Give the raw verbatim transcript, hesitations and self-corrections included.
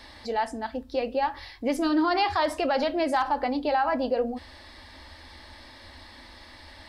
इजलास मुनक़िद किया गया, जिसमें उन्होंने खर्च के बजट में इजाफा करने के अलावा दीगर